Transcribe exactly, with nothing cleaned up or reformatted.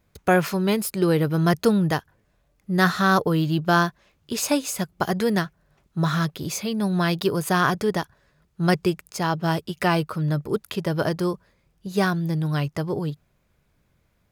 Performance ꯂꯣꯏꯔꯕ ꯃꯇꯨꯡꯗ ꯅꯍꯥ ꯑꯣꯏꯔꯤꯕ ꯏꯁꯩ ꯁꯛꯄ ꯑꯗꯨꯅ ꯃꯍꯥꯛꯀꯤ ꯏꯁꯩ ꯅꯣꯡꯃꯥꯏꯒꯤ ꯑꯣꯖꯥ ꯑꯗꯨꯗ ꯃꯇꯤꯛ ꯆꯥꯕ ꯏꯀꯥꯏ ꯈꯨꯝꯅꯕ ꯎꯠꯈꯤꯗꯕ ꯑꯗꯨ ꯌꯥꯝꯅ ꯅꯨꯡꯉꯥꯏꯇꯕ ꯑꯣꯏꯈꯤ ꯫